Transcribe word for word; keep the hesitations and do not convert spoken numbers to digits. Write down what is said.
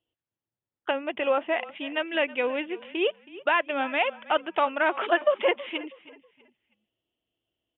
قمة الوفاء. في نملة اتجوزت فيه بعد ما مات، قضت عمرها كله تدفن.